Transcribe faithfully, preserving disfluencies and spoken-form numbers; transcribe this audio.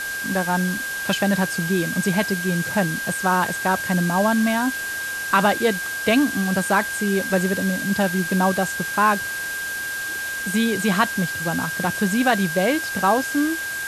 daran verschwendet hat zu gehen. Und sie hätte gehen können. Es war, es gab keine Mauern mehr. Aber ihr Denken, und das sagt sie, weil sie wird in dem Interview genau das gefragt, sie, sie hat nicht drüber nachgedacht. Für sie war die Welt draußen